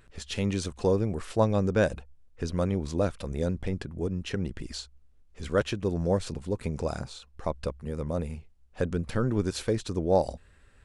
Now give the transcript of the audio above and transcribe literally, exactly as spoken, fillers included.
His changes of clothing were flung on the bed. His money was left on the unpainted wooden chimney-piece. His wretched little morsel of looking-glass, propped up near the money, had been turned with its face to the wall.